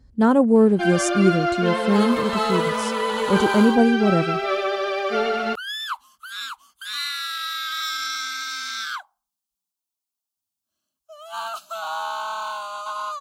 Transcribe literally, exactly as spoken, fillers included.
Not a word of this either to your friend or to Prudence, or to anybody whatever.